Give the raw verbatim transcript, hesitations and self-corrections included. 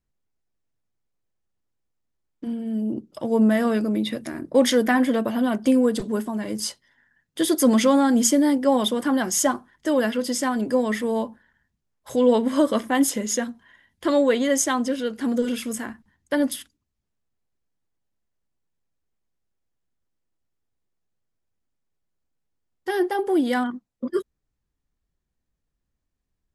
嗯，我没有一个明确答案，我只是单纯的把他们俩定位就不会放在一起。就是怎么说呢？你现在跟我说他们俩像，对我来说就像你跟我说胡萝卜和番茄像，他们唯一的像就是他们都是蔬菜。但是但但不一样。